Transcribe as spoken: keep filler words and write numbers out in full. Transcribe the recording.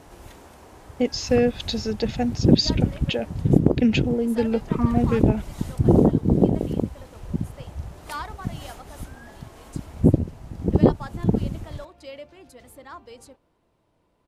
It served as a defensive structure, controlling the Lupang River.